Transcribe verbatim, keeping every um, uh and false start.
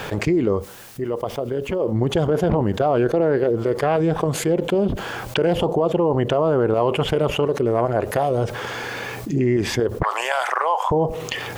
tranquilo. Y lo pasaba, de hecho, muchas veces vomitaba. Yo creo que de cada diez conciertos, tres o cuatro vomitaba de verdad. Otros era solo que le daban arcadas y se ponía rojo.